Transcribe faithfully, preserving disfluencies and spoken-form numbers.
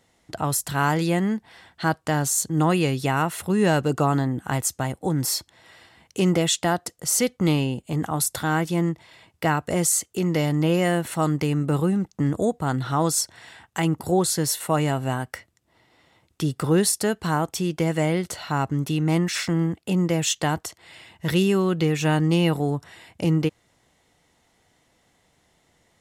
Australien hat das neue Jahr früher begonnen als bei uns. In der Stadt Sydney in Australien gab es in der Nähe von dem berühmten Opernhaus ein großes Feuerwerk. Die größte Party der Welt haben die Menschen in der Stadt Rio de Janeiro in